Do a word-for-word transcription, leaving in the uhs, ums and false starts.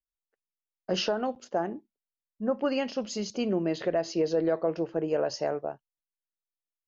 Això no obstant, no podien subsistir només gràcies a allò que els oferia la selva.